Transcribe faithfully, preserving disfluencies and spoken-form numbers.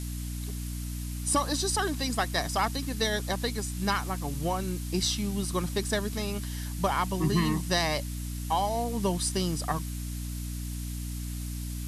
So it's just certain things like that. So I think that there, I think it's not like a one issue is going to fix everything, but I believe mm-hmm. that all those things are